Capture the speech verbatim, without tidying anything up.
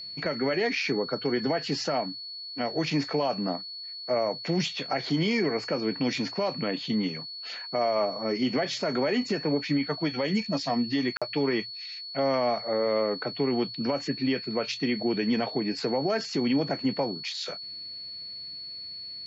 говорящего, который два часа очень складно, пусть ахинею рассказывает, но очень складную ахинею, и два часа говорить, это, в общем, никакой двойник, на самом деле, который, который вот двадцать лет и двадцать четыре года не находится во власти, у него так не получится.